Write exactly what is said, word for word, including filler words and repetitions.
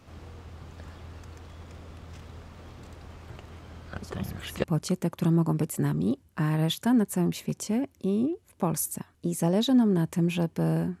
Te, które mogą być z nami, a reszta na całym świecie i w Polsce. I zależy nam na tym, żeby